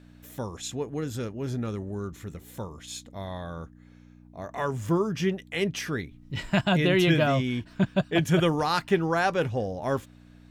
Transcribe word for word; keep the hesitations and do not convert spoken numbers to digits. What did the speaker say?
first. What what is a what is another word for the first? Our our, our virgin entry there into you go. the into the Rockin' Rabbit Hole. Our